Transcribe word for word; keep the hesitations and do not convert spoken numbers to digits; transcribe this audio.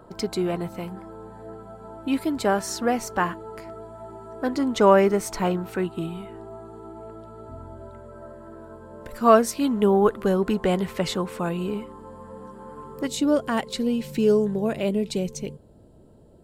to do anything. You can just rest back and enjoy this time for you, because you know it will be beneficial for you, that you will actually feel more energetic